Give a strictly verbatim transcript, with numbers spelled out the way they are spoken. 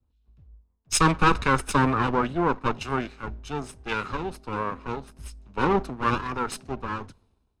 Some podcasts on our Europod jury had just their host or hosts vote, while others pulled out.